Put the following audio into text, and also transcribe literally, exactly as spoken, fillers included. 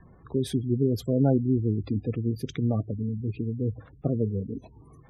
koje su izgubile svoje najbliže u tim terorističkim napadima dvije hiljade prve godine.